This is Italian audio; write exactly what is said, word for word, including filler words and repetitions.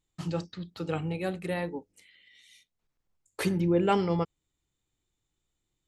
a tutto tranne che al greco. Quindi quell'anno